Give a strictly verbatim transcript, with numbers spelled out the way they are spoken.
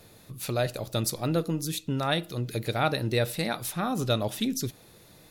vielleicht auch dann zu anderen Süchten neigt und äh, gerade in der Phase dann auch viel zu